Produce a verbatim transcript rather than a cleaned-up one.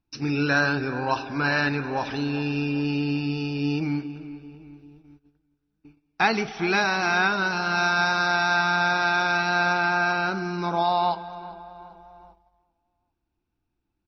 بسم الله الرحمن الرحيم ألف لام را